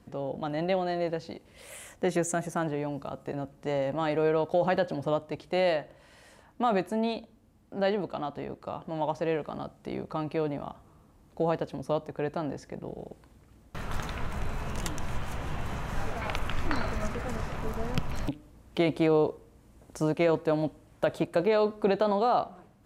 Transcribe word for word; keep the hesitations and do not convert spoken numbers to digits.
とまあ、年齢も年齢だしで出産してさんじゅうよんかってなっていろいろ後輩たちも育ってきて、まあ、別に大丈夫かなというか、まあ、任せれるかなっていう環境には後輩たちも育ってくれたんですけど。現役を続けようって思ったきっかけをくれたのが